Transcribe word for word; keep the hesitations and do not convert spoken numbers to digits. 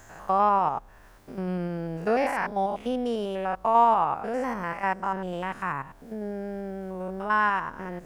ก็ด้วยงบที่มีแล้วก็ด้วยสถานการณ์ตอนนี้ค่ะว่ามัน